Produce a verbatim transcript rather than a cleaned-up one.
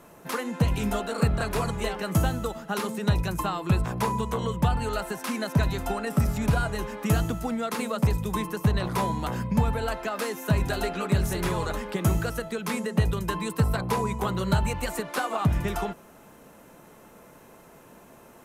Frente y no de retaguardia, alcanzando a los inalcanzables. Por todos los barrios, las esquinas, callejones y ciudades. Tira tu puño arriba si estuviste en el home. Mueve la cabeza y dale gloria al Señor. Que nunca se te olvide de donde Dios te sacó. Y cuando nadie te aceptaba, el